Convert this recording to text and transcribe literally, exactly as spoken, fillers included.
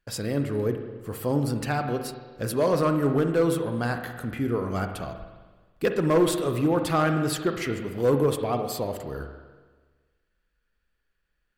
as an Android for phones and tablets, as well as on your Windows or Mac computer or laptop. Get the most of your time in the Scriptures with Logos Bible software.